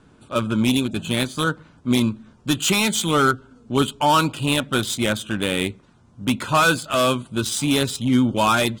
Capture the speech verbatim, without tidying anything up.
of the meeting with the chancellor. I mean, the chancellor was on campus yesterday because of the C S U-wide